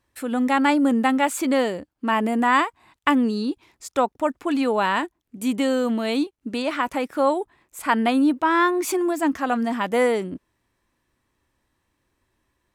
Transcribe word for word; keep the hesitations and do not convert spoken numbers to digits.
थुलुंगानाय मोनदांगासिनो मानोना आंनि स्ट'क प'र्टफ'लिय'आ दिदोमै बे हाथाइखौ सान्नायनि बांसिन मोजां खालामनो हादों।